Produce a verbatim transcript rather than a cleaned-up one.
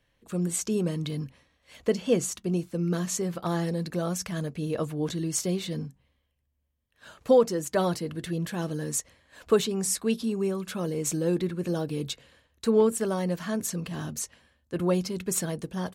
from the steam engine that hissed beneath the massive iron and glass canopy of Waterloo Station. Porters darted between travellers, pushing squeaky-wheel trolleys loaded with luggage towards the line of hansom cabs that waited beside the platform.